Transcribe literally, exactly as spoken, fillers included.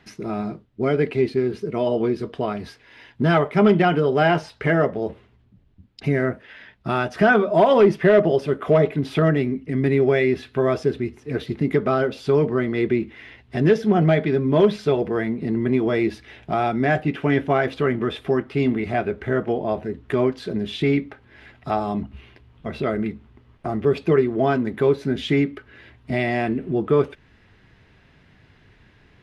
uh, whatever the case is, it always applies. Now we're coming down to the last parable here. Uh, it's kind of, all these parables are quite concerning in many ways for us as we as we think about it, sobering maybe. And this one might be the most sobering in many ways. Uh, Matthew twenty-five, starting verse fourteen, we have the parable of the goats and the sheep. Um, or sorry, I mean, on verse thirty-one, the goats and the sheep. And we'll go through